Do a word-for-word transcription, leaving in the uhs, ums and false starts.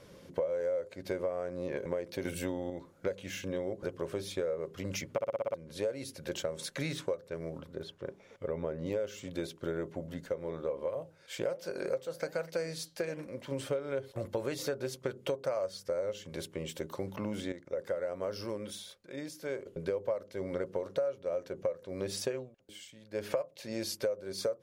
Paia câteva ani mai târziu la Chișinău, de profesia principală, ziarist, deci am scris foarte mult despre România și despre Republica Moldova. Și iată, această carte este, într-un fel, o poveste despre tot asta și despre niște concluzii la care am ajuns. Este, de o parte, un reportaj, de altă parte, un eseu și, de fapt, este adresat